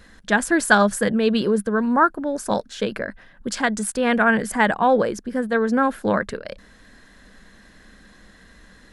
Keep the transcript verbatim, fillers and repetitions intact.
Jess herself said maybe it was the remarkable salt shaker, which had to stand on its head always because there was no floor to it.